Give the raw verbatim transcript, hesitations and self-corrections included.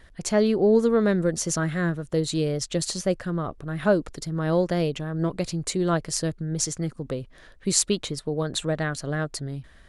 I tell you all the remembrances I have of those years just as they come up, and I hope that in my old age I am not getting too like a certain Missus Nickleby, whose speeches were once read out aloud to me.